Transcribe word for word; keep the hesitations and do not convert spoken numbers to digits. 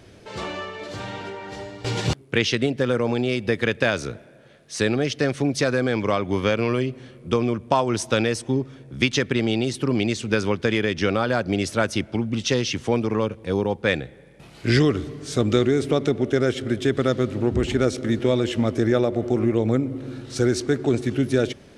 Președintele României decretează: se numește în funcția de membru al Guvernului domnul Paul Stănescu, viceprim-ministru, ministrul dezvoltării regionale, administrației publice și fondurilor europene. Jur să-mi dăruiesc toată puterea și priceperea pentru propășirea spirituală și materială a poporului român, să respect Constituția și